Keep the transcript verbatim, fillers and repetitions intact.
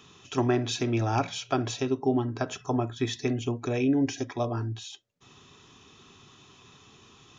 Instruments similars van ser documentats com a existents a Ucraïna un segle abans.